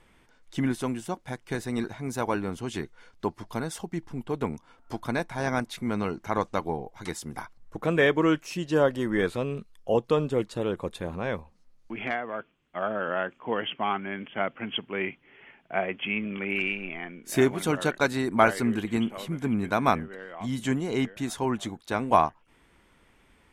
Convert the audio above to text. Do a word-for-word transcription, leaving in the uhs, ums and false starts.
김일성 주석 백회 생일 행사 관련 소식, 또 북한의 소비 풍토 등 북한의 다양한 측면을 다뤘다고 하겠습니다. 북한 내부를 취재하기 위해선 어떤 절차를 거쳐야 하나요? We have our, our, our correspondents, uh, principally uh, Gene Lee and 세부 절차까지 말씀드리긴 힘듭니다만 이준희 에이피 서울지국장과